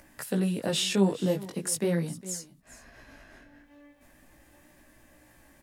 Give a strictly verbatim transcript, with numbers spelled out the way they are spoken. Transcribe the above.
Thankfully a short-lived experience.